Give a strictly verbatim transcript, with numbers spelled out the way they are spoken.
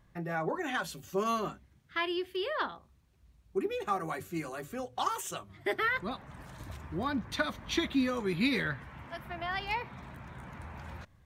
And uh, we're gonna have some fun. How do you feel? What do you mean, how do I feel? I feel awesome. Well, one tough chickie over here. Look familiar?